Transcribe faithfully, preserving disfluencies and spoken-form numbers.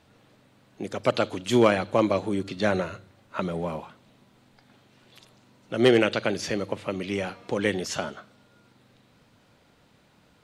nikapata kujua ya kwamba huyu kijana ameuawa. Na mimi nataka niseme kwa familia, poleni sana.